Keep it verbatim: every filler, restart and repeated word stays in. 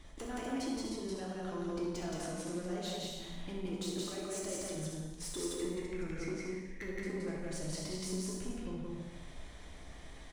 Then I entered into the melancholy details of the relation in which the great statesman stood in the appearances with the representatives of the people.